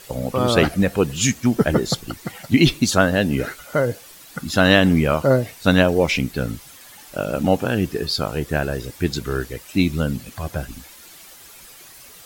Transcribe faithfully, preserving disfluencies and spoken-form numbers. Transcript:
On trouve ah, ça ne tenait pas du tout à l'esprit. Lui, il s'en allait à New York. Ouais. Il s'en allait à New York. Ouais. Il s'en allait à Washington. Euh, mon père était, ça aurait été à l'aise à Pittsburgh, à Cleveland, mais pas à Paris.